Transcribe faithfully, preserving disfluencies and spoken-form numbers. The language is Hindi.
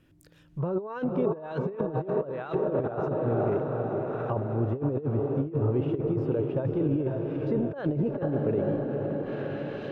भगवान की दया से मुझे पर्याप्त विरासत मिल गई। अब मुझे मेरे वित्तीय भविष्य की सुरक्षा के लिए चिंता नहीं करनी पड़ेगी।